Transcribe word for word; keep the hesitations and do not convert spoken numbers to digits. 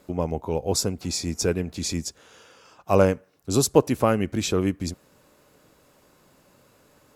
Tu mám okolo osem tisíc, sedem tisíc, ale zo Spotify mi prišiel výpis